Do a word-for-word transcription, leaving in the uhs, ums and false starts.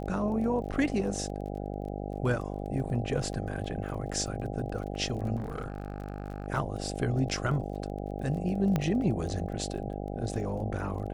how you're prettiest." Well, you can just imagine how excited the duck children were. Alice fairly trembled, and even Jimmy was interested, as they all bowed